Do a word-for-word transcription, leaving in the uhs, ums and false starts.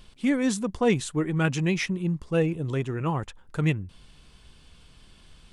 Here is the place where imagination in play and later in art come in.